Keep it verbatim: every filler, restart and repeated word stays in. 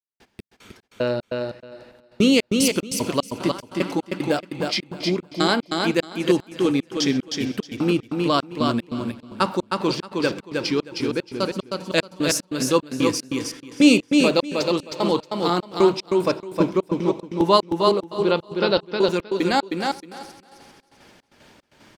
Nije ispravno platiti da uči Kur'an i da i to ni učinu i mi platimo ne. Ako ako želi da uči besplatno, eto nas dobro jest. Mi mi pa da samo tamo prouči prouči u valu u valu predat predat na